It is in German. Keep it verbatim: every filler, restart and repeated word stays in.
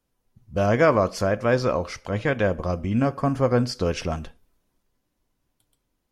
Berger war zeitweise auch Sprecher der Rabbiner-Konferenz Deutschland.